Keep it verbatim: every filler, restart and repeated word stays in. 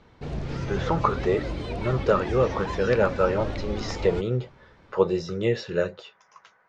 De son côté, l'Ontario a préféré la variante Timiskaming pour désigner ce lac.